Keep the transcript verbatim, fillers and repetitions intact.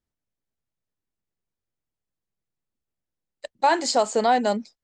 Ben de şahsen aynen.